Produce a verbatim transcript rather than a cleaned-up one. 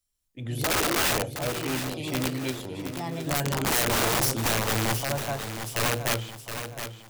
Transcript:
Güzel. Her şeyin şeyini biliyorsun. Yani para karşı. Para karşı.